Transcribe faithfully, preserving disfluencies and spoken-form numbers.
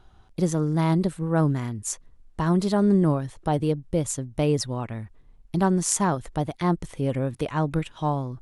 It is a land of romance, bounded on the north by the abyss of Bayswater, and on the south by the amphitheatre of the Albert Hall.